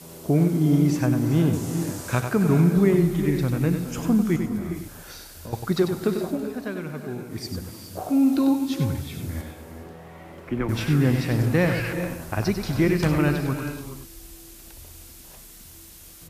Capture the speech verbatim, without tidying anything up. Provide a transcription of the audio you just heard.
공이이사님이 가끔 농부의 인기를 전하는 촌부입니다. 엊그제부터 콩 타작을 하고 있습니다. 콩도 식물이죠. 비록 십 년 차인데 아직 기계를 장만하지 못한